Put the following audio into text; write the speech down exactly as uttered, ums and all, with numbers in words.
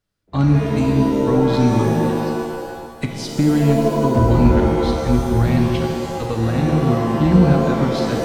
Untamed frozen lands, experience the wonders and grandeur of a land where few have ever set